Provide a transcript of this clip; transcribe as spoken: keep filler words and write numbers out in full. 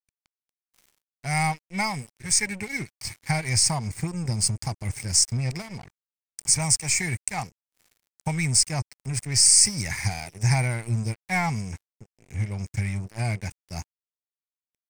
Uh, men hur ser det då ut? Här är samfunden som tappar flest medlemmar. Svenska kyrkan har minskat, nu ska vi se här, det här är under en, hur lång period är detta?